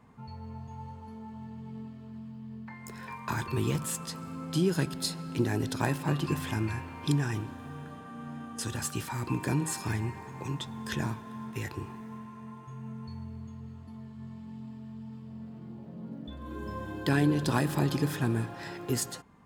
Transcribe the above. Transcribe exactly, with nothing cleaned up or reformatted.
Atme jetzt direkt in deine dreifaltige Flamme hinein, sodass die Farben ganz rein und klar werden. Deine dreifaltige Flamme ist